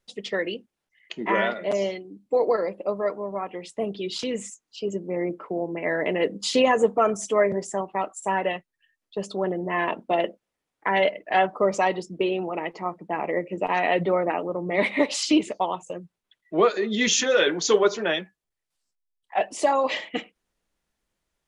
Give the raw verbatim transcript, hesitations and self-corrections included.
maturity. Congrats. Uh, in Fort Worth over at Will Rogers. Thank you. She's she's a very cool mare, and it, she has a fun story herself outside of just winning that. But I, of course, I just beam when I talk about her because I adore that little mare. She's awesome. Well, you should. So what's her name? Uh, so